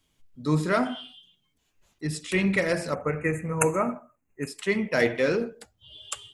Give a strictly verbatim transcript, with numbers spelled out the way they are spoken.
दूसरा स्ट्रिंग का S upper case में होगा, स्ट्रिंग टाइटल